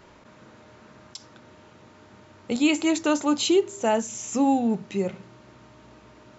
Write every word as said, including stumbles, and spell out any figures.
если что случится супер